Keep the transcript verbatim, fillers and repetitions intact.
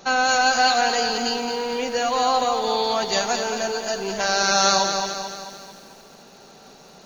عَلَيْهِم مِّدْرَارًا وَجَعَلْنَا الْأَنْهَارَ